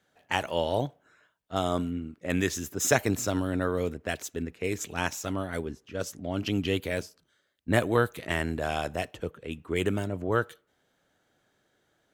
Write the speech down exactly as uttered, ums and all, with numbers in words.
at all. Um, and this is the second summer in a row that that's been the case. Last summer, I was just launching JCast Network, and uh, that took a great amount of work.